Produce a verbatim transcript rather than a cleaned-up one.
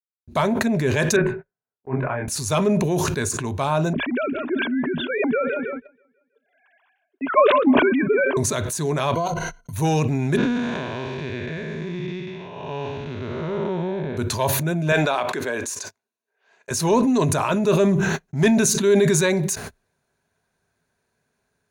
Banken gerettet und ein Zusammenbruch des globalen Aktion aber wurden mit betroffenen Länder abgewälzt. Es wurden unter anderem Mindestlöhne gesenkt,